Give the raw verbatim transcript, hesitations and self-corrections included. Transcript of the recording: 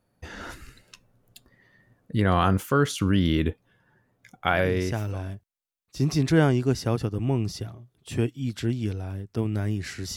you know, on first read, I 下来，仅仅这样一个小小的梦想，却一直以来都难以实现。